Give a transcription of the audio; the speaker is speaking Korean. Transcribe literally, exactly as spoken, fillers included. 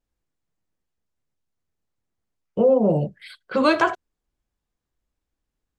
어, 그걸 딱